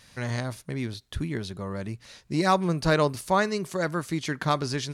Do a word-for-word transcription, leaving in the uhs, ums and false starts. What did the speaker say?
and a half, maybe it was two years ago already. The album entitled Finding Forever featured compositions